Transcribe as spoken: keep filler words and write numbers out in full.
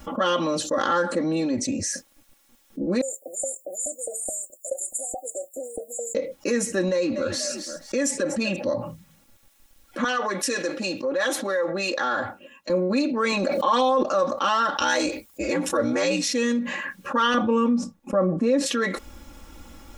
problems for our communities. We is the neighbors, it's the people. Power to the people. That's where we are. And we bring all of our information, problems from District